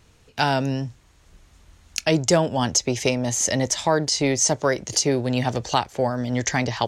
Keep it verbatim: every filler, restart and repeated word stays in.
um, I don't want to be famous, and it's hard to separate the two when you have a platform and you're trying to help